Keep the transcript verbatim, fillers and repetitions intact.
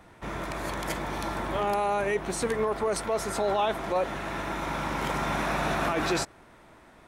Uh, a Pacific Northwest bus its whole life, but I just